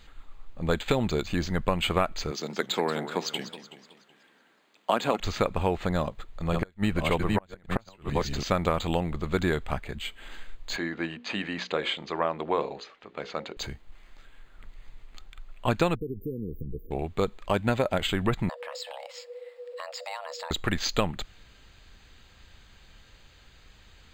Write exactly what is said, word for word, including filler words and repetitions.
and they'd filmed it using a bunch of actors in Victorian costumes. I'd helped to set the whole thing up, and they gave me the job of writing a press release to send out along with the video package to the T V stations around the world that they sent it to. I'd done a bit of journalism before, but I'd never actually written a press release, and to be honest, I was pretty stumped